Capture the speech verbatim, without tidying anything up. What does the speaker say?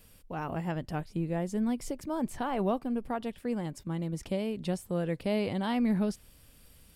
Wow, I haven't talked to you guys in like six months. Hi, welcome to Project Freelance. My name is Kay, just the letter K, and I am your host.